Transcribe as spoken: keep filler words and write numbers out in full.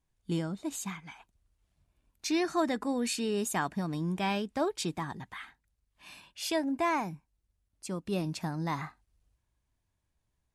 留了下来。之后的故事，小朋友们应该都知道了吧？圣诞就变成了